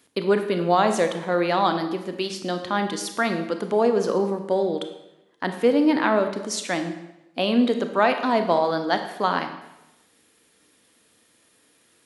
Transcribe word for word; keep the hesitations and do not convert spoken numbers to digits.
It would have been wiser to hurry on and give the beast no time to spring, but the boy was overbold, and fitting an arrow to the string, aimed at the bright eyeball and let fly.